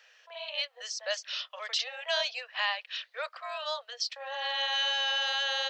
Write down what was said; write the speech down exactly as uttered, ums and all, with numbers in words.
me in this mess. Or Fortuna, you hag, your cruel mistress.